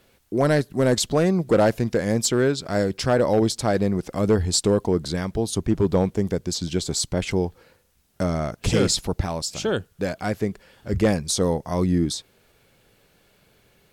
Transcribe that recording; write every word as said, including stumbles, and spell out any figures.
when I when I explain what I think the answer is, I try to always tie it in with other historical examples so people don't think that this is just a special uh, case sure. for Palestine. Sure. That I think, again, so I'll use